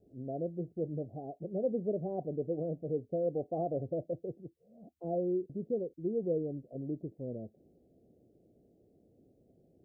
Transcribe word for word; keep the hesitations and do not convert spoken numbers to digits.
none of this wouldn't have happened. None of this would have happened if it weren't for his terrible father. I do feel that Leah Williams and Lucas Wernick